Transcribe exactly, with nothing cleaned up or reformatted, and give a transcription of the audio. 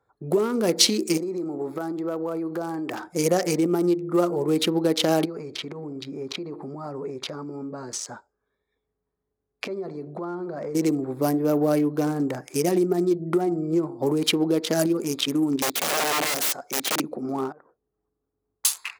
Ggwanga ki eriri mu buvanjuba bwa Uganda era erimanyiddwa olw'ekibuga kyalyo ekirungi ekiri ku mwalo ekya Mombasa? Kenya ly'eggwanga eriri mu buvanjuba bwa Uganda era limanyiddwa nnyo olw'ekibuga kyalyo ekirungi ekya Mombasa ekiri ku mwalo.